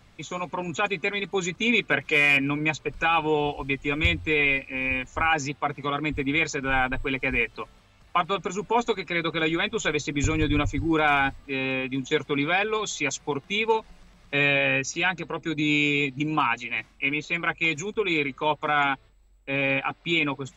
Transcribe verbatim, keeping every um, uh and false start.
Mi sono pronunciato in termini positivi perché non mi aspettavo obiettivamente eh, frasi particolarmente diverse da, da quelle che ha detto. Parto dal presupposto che credo che la Juventus avesse bisogno di una figura eh, di un certo livello, sia sportivo, eh, sia anche proprio di, di immagine, e mi sembra che Giuntoli ricopra eh, appieno questo